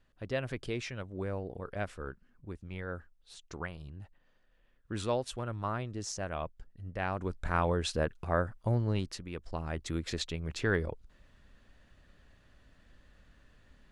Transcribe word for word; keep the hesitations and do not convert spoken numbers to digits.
Identification of will or effort with mere strain results when a mind is set up, endowed with powers that are only to be applied to existing material.